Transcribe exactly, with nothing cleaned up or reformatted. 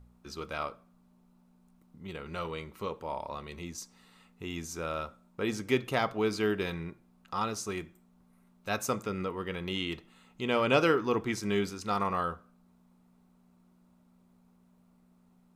without, you know, knowing football. I mean, he's he's uh, but he's a good cap wizard, and honestly, that's something that we're going to need. You know, another little piece of news that's not on our